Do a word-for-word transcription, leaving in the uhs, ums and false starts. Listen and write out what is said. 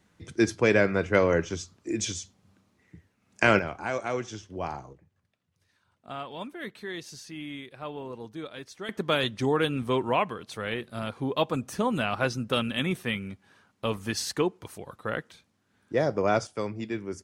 it's played out in the trailer. It's just, it's just, I don't know. I, I was just wowed. Uh, well, I'm very curious to see how well it'll do. It's directed by Jordan Vogt-Roberts, right? Uh, who up until now hasn't done anything of this scope before, correct? Yeah, the last film he did was